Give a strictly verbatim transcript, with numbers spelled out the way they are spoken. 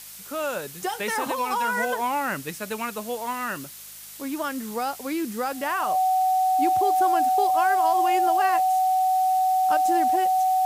You could. Dunk they said they wanted arm? their whole arm. They said they wanted the whole arm. Were you on drug? Were you drugged out? You pulled someone's whole arm all the way in the wax, up to their pit.